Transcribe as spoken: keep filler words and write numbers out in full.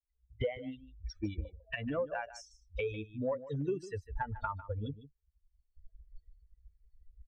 Denny Trio. I know that's a more elusive pen company.